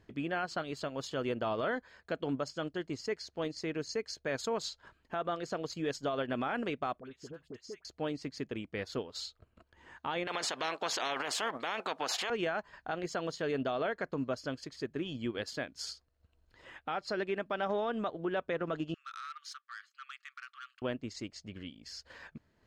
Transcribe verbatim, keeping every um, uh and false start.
Pilipinas ang isang Australian dollar katumbas ng thirty-six point zero six pesos, habang isang U S dollar naman may papalit sa thirty-six point six three pesos. Ayon naman sa Bangkos uh, Reserve Bank of Australia, ang isang Australian dollar katumbas ng sixty-three U S cents. At sa lagay ng panahon, maulap pero magiging maaraw sa Perth na may temperaturang twenty-six degrees.